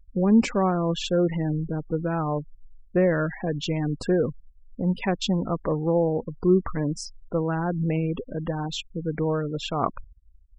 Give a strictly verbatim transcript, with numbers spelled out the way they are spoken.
One trial showed him that the valve there had jammed too. In catching up a roll of blueprints, the lad made a dash for the door of the shop.